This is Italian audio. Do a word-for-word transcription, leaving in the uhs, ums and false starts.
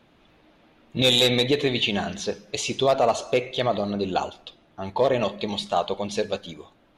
Nelle immediate vicinanze è situata la Specchia Madonna dell'Alto, ancora in ottimo stato conservativo.